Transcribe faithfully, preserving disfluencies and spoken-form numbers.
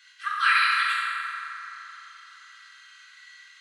How are you, honey?